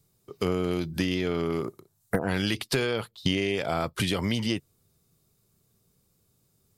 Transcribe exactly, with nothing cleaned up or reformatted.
euh, des euh, un lecteur qui est à plusieurs milliers